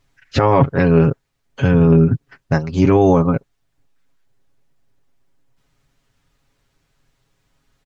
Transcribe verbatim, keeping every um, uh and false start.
ชอบเออเออหนังฮีโร่แล้วก็